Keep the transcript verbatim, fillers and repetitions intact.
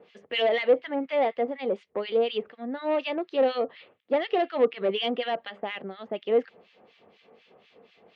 Pues, pero a la vez también te te hacen el spoiler y es como: "No, ya no quiero ya no quiero como que me digan qué va a pasar", ¿no? O sea, quiero es